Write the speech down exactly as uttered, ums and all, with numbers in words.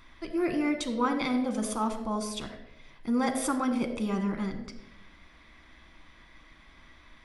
Put your ear to one end of a soft bolster and let someone hit the other end.